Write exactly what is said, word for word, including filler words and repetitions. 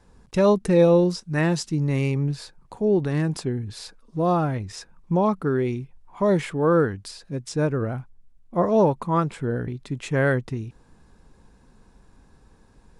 Telltales, nasty names, cold answers, lies, mockery, harsh words, et cetera, are all contrary to charity.